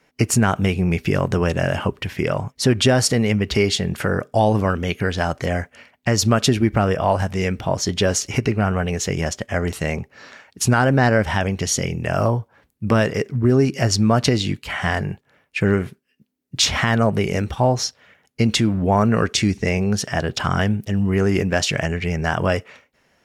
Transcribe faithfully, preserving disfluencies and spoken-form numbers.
it's not making me feel the way that I hope to feel. So just an invitation for all of our makers out there, as much as we probably all have the impulse to just hit the ground running and say yes to everything, it's not a matter of having to say no, but it really, as much as you can, sort of channel the impulse into one or two things at a time and really invest your energy in that way.